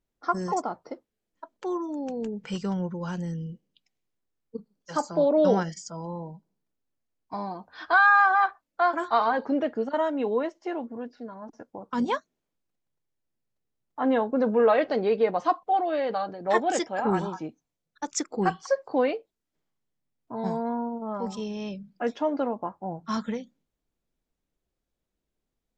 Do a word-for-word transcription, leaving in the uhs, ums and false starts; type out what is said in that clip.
그 하코다테? 삿포로 배경으로 하는 였어. 삿포로. 영화였어. 어. 아, 아, 아, 알아? 아, 아, 근데 그 사람이 오에스티로 부르진 않았을 것 같은데. 아니야? 아니요, 근데 몰라. 일단 얘기해봐. 삿포로의 나는 러브레터야? 하츠코이. 아니지. 하츠코이. 하츠코이? 어, 어, 거기에. 아니, 처음 들어봐. 어. 아, 그래?